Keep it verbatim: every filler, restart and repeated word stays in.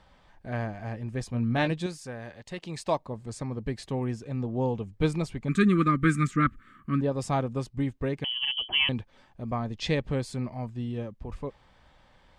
uh, uh, investment managers, uh, taking stock of uh, some of the big stories in the world of business. We continue with our business wrap on the other side of this brief break, and uh, by the chairperson of the uh, portfolio.